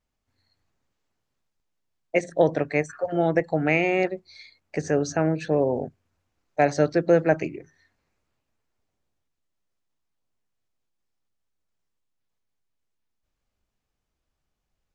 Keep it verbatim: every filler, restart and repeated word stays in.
Es otro que es como de comer, que se usa mucho para hacer otro tipo de platillo.